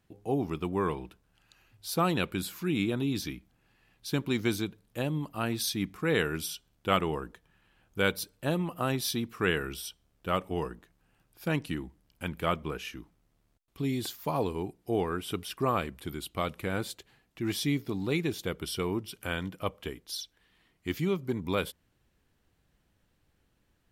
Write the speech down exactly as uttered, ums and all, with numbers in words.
over the world. Sign-up is free and easy. Simply visit M I C prayers dot org. That's M I C prayers dot org. Thank you, and God bless you. Please follow or subscribe to this podcast to receive the latest episodes and updates. If you have been blessed